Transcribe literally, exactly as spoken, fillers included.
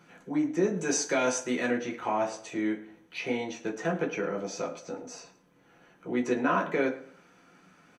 We did discuss the energy cost to change the temperature of a substance. We did not go